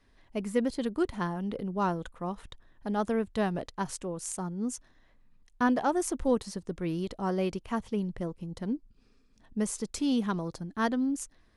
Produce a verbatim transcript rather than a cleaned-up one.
exhibited a good hound in Wildcroft, another of Dermot Astor's sons, and other supporters of the breed are Lady Kathleen Pilkington, Mister T. Hamilton Adams,